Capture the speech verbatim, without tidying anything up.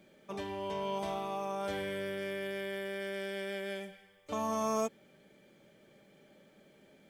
Aloha.